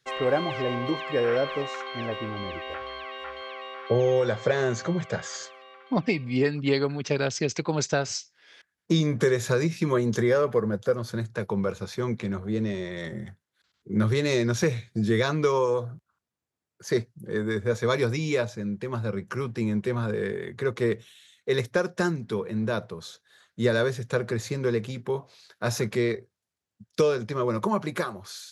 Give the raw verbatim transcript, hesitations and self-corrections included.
Exploramos la industria de datos en Latinoamérica. Hola, Franz, ¿cómo estás? Muy bien, Diego, muchas gracias. ¿Tú cómo estás? Interesadísimo e intrigado por meternos en esta conversación que nos viene, nos viene, no sé, llegando, sí, eh, desde hace varios días en temas de recruiting, en temas de, creo que el estar tanto en datos y a la vez estar creciendo el equipo hace que todo el tema, bueno, ¿cómo aplicamos